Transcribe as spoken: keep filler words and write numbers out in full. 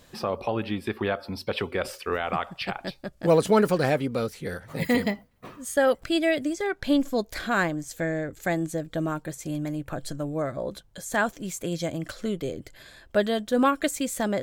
So apologies if we have some special guests throughout our chat. Well, it's wonderful to have you both here. Thank you. So, Peter, these are painful times for Friends of Democracy in many parts of the world, Southeast Asia included. But a democracy summit